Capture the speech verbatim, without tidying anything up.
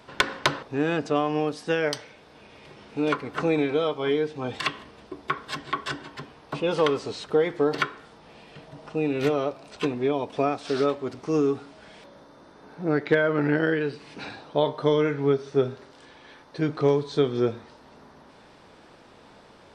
Yeah, it's almost there. And I can clean it up. I use my chisel as a scraper. Clean it up. It's going to be all plastered up with glue. The cabin area is all coated with the two coats of the